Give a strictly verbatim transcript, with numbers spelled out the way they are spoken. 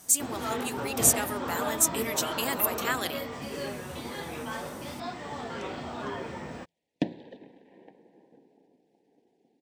Magnesium will help you rediscover balance, energy, and vitality.